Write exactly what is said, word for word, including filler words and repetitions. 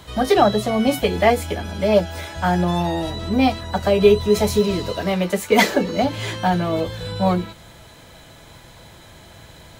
もちろん私もミステリー大好きなので、あのー、ね、赤い霊柩車シリーズとかね、めっちゃ好きなのでね、あのー、もう、